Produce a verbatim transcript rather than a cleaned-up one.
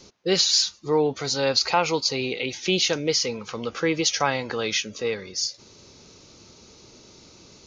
This rule preserves causality, a feature missing from the previous triangulation theories.